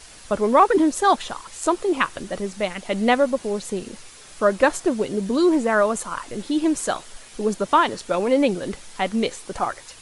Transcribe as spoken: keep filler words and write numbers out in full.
But when Robin himself shot, something happened that his band had never before seen, for a gust of wind blew his arrow aside, and he himself, who was the finest bowman in England, had missed the target.